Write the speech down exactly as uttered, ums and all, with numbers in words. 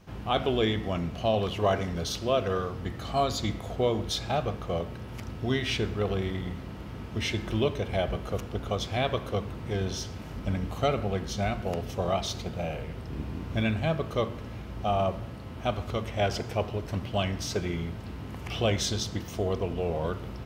I believe when Paul is writing this letter, because he quotes Habakkuk, we should really, we should look at Habakkuk, because Habakkuk is an incredible example for us today. And in Habakkuk, uh, Habakkuk has a couple of complaints that he places before the Lord.